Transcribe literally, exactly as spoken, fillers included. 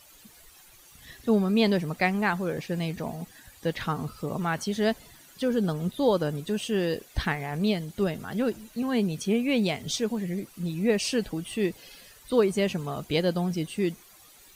就我们面对什么尴尬或者是那种的场合嘛，其实就是能做的你就是坦然面对嘛，就因为你其实越掩饰或者是你越试图去做一些什么别的东西去